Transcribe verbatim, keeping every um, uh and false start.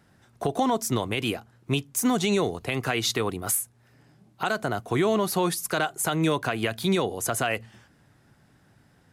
ここのつのメディア、みっつの事業を展開しております。新たな雇用の創出から産業界や企業を支え、